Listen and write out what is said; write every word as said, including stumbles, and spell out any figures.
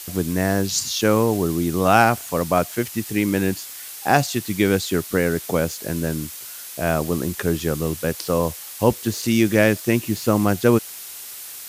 with Naz show where we laugh for about fifty-three minutes, ask you to give us your prayer request, and then uh, we'll encourage you a little bit. So, hope to see you guys. Thank you so much. That was